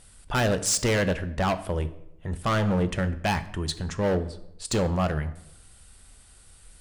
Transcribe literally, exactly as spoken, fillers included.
Pilot stared at her doubtfully and finally turned back to his controls, still muttering.